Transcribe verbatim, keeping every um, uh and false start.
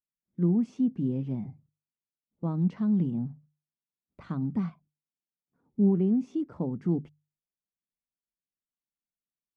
卢溪别人，王昌龄，唐代，武陵溪口筑